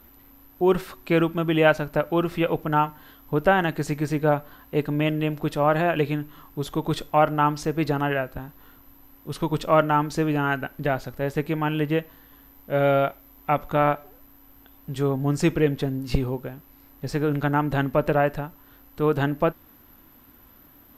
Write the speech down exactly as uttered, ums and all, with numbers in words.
उर्फ के रूप में भी लिया सकता है। उर्फ या उपनाम होता है ना, किसी किसी का एक मेन नेम कुछ और है लेकिन उसको कुछ और नाम से भी जाना जाता है, उसको कुछ और नाम से भी जाना जा सकता है। जैसे कि मान लीजिए आपका जो मुंशी प्रेमचंद जी हो गए, जैसे कि उनका नाम धनपत राय था, तो धनपत